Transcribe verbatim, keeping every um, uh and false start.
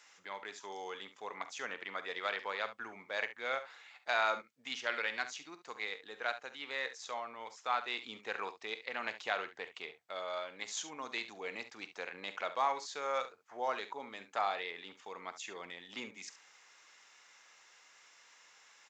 abbiamo preso l'informazione prima di arrivare poi a Bloomberg, eh, dice allora innanzitutto che le trattative sono state interrotte e non è chiaro il perché. Eh, nessuno dei due, né Twitter né Clubhouse, vuole commentare l'informazione, l'indiscrezione